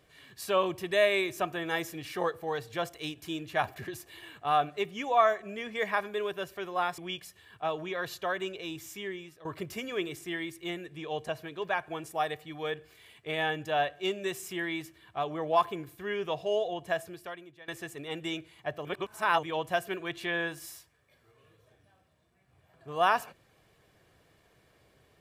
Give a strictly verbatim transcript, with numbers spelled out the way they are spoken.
So today, something nice and short for us, just eighteen chapters. Um, if you are new here, haven't been with us for the last weeks, uh, we are starting a series, or continuing a series in the Old Testament. Go back one slide if you would. And uh, in this series, uh, we're walking through the whole Old Testament, starting in Genesis and ending at the of the Old Testament, which is the last